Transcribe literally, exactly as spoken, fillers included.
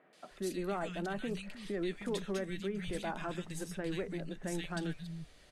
Absolutely right. And I think, you know, we've talked already briefly about how this is a play written at the same time as